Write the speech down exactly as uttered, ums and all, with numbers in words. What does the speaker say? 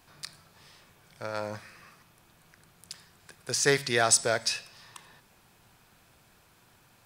uh, the safety aspect.